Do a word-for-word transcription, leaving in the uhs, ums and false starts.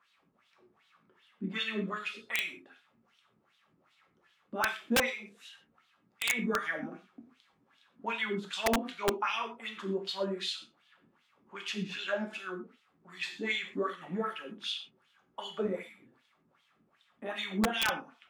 beginning verse eight. By faith, Abraham, when he was called to go out into the place which he should after receive for inheritance, obeyed. And he went out,